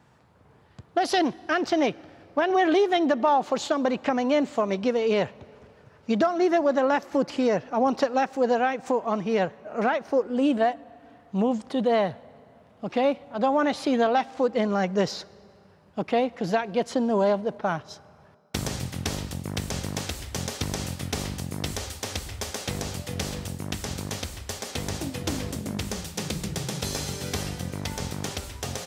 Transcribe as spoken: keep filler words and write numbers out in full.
Listen, Anthony, when we're leaving the ball for somebody coming in for me, give it here. You don't leave it with the left foot here. I want it left with the right foot on here. Right foot, leave it, move to there. Okay? I don't want to see the left foot in like this. Okay? Because that gets in the way of the pass.